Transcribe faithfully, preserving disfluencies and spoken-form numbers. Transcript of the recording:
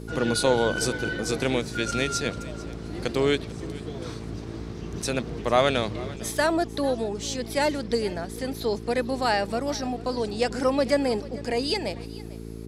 Примусово затримують в в'язниці, катують. Це неправильно. Саме тому, що ця людина, Сенцов, перебуває в ворожому полоні як громадянин України,